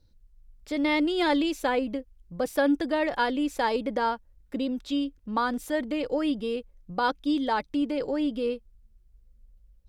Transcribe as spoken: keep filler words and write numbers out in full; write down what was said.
चनैनी आह्‌ली साइड, बसंतगढ़ आह्‌ली साइड दा क्रिमची, मानसर दे होई गे, बाकी लाटी दे होई गे।